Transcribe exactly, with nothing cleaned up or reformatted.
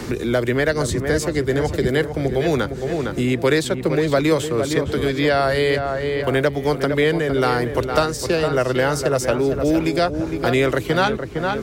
la primera consistencia que tenemos que tener como comuna. Y por eso esto es muy valioso. Siento que hoy día es poner a Pucón también en la importancia y en la relevancia de la salud pública a nivel regional.